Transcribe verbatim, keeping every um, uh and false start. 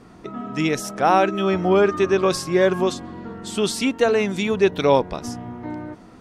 de escarnio y muerte de los siervos, suscita el envío de tropas.